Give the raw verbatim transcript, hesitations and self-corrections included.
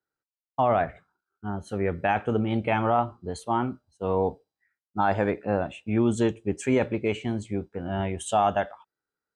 All right, uh, so we are back to the main camera, this one. So now I have uh, used it with three applications. You can uh, you saw that